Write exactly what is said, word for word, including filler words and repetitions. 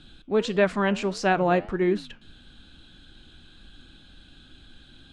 which a differential satellite produced.